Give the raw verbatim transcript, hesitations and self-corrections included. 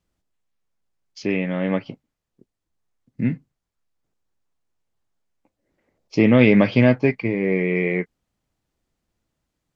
Sí, no, imagi- ¿Mm? Sí, no, y imagínate que